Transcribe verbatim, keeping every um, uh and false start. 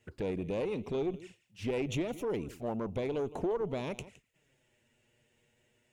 Birthday today include Jay Jeffrey, former Baylor quarterback,